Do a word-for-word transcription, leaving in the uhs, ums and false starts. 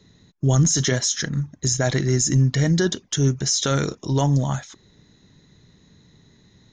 One suggestion is that it is intended to bestow long life.